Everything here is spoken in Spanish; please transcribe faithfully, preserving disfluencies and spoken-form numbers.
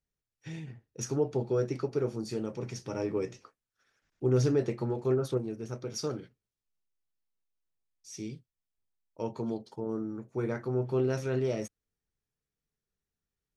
Es como poco ético, pero funciona porque es para algo ético. Uno se mete como con los sueños de esa persona, ¿sí? O como con, juega como con las realidades.